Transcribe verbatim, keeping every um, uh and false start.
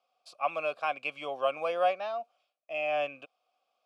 I'm going to kind of give you a runway right now, and